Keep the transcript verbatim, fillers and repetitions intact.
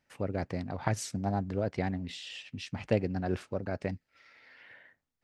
وارجع تاني، او حاسس ان انا دلوقتي يعني مش مش محتاج ان انا الف وارجع تاني.